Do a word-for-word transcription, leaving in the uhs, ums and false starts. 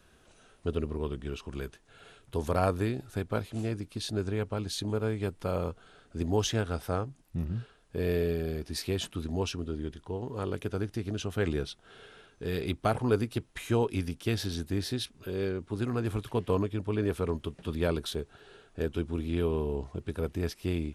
με τον Υπουργό τον κύριο Σκουρλέτη. Το βράδυ θα υπάρχει μια ειδική συνεδρία πάλι σήμερα για τα δημόσια αγαθά, mm-hmm. ε, τη σχέση του δημόσιου με το ιδιωτικό, αλλά και τα δίκτυα κοινής ωφέλειας. Ε, υπάρχουν δηλαδή και πιο ειδικές συζητήσεις ε, που δίνουν ένα διαφορετικό τόνο και είναι πολύ ενδιαφέρον. Το, το διάλεξε ε, το Υπουργείο Επικρατείας και η